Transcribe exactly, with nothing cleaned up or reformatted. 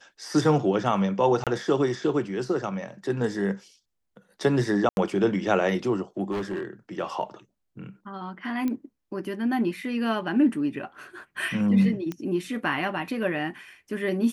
私生活上面，包括他的社会社会角色上面，真的是真的是让我觉得捋下来，也就是胡歌是比较好的。嗯哦，看来你我觉得那你是一个完美主义者，就是嗯你你是把要把这个人，就是你